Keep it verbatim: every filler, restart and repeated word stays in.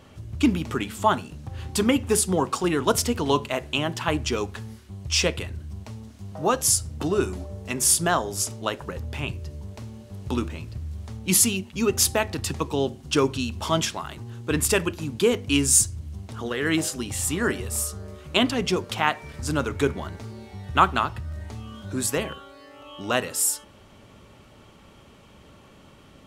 can be pretty funny. To make this more clear, let's take a look at anti-joke chicken. What's blue and smells like red paint? Blue paint. You see, you expect a typical jokey punchline, but instead what you get is hilariously serious. Anti-joke cat is another good one. Knock knock. Who's there? Lettuce.